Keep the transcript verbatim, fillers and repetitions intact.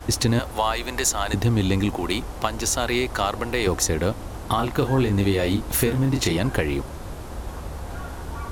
ഈസ്റ്റിന് വായുവിൻ്റെ സാന്നിധ്യമില്ലെങ്കിൽ കൂടി പഞ്ചസാരയെ carbon dye oxide, alcohol എന്നിവയായി ferment ചെയ്യാൻ കഴിയും.